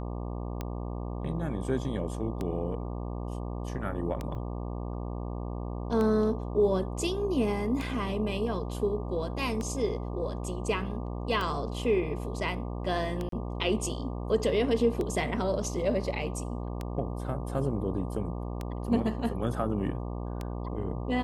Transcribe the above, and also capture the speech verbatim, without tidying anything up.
哎，那你最近有出国去哪里玩吗？嗯，我今年还没有出国，但是我即将要去釜山跟埃及。我九月会去釜山，然后我十月会去埃及。哦，差差这么多地，这么怎么怎么差这么远？嗯，